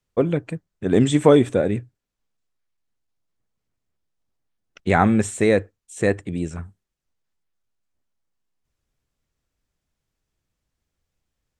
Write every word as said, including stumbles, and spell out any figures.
اقول لك كده الام جي خمسة تقريبا. يا عم السيات سيات ابيزا.